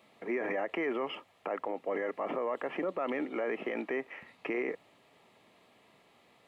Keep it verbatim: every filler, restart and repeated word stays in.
días de aquellos, tal como podría haber pasado acá, sino también la de gente que